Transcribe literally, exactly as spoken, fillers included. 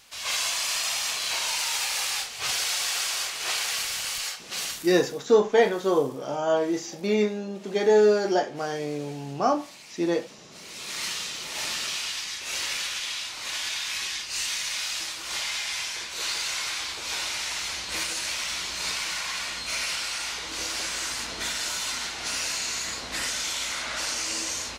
Yes, also friend also. Uh, it's been together like my mom. See that?